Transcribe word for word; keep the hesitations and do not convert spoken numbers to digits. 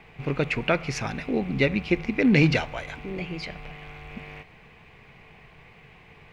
ऊपर का छोटा किसान है वो जैविक खेती पे नहीं जा पाया नहीं जा पाया